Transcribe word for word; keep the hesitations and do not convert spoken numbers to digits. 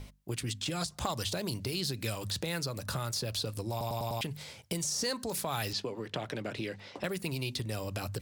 which was just published, I mean days ago, expands on the concepts of the law and simplifies what we're talking about here, everything you need to know about the